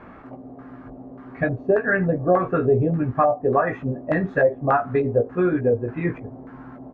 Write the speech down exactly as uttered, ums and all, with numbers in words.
Considering the growth of the human population, insects might be the food of the future.